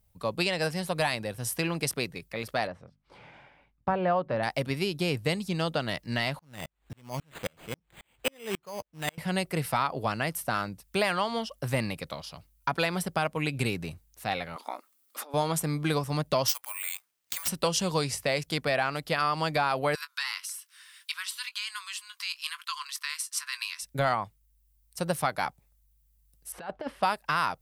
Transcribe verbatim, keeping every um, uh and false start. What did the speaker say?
Πήγαινε κατευθείαν στο Grindr, θα στείλουν και σπίτι. Καλησπέρα σας. Παλαιότερα, επειδή οι γκέι δεν γινόταν να έχουν δημόσια σχέση, είναι λογικό να είχαν κρυφά one night stand. Πλέον όμως δεν είναι και τόσο. Απλά είμαστε πάρα πολύ greedy, θα έλεγα εγώ. Φοβόμαστε μην πληγωθούμε τόσο πολύ. Και είμαστε τόσο εγωιστές και υπεράνω και oh my god, we're the best. Οι περισσότεροι γκέι νομίζουν ότι είναι πρωταγωνιστές σε ταινίες. Girl, shut the fuck up. Shut the fuck up.